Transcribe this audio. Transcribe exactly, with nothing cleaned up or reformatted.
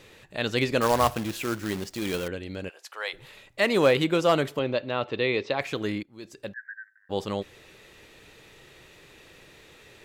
And it's like he's going to run off and do surgery in the studio there at any minute. It's great. Anyway, he goes on to explain that now today it's actually, it's at levels and